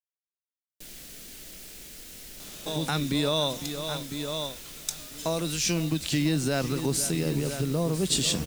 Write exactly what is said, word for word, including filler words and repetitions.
انبیا آرزوشون بود که یه ذره قصه ابی عبدالله رو بچشن.